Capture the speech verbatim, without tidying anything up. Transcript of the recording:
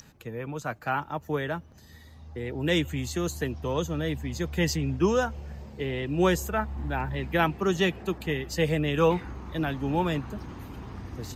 que vemos acá afuera, eh, un edificio ostentoso, un edificio que sin duda eh, muestra la, el gran proyecto que se generó en algún momento. Pues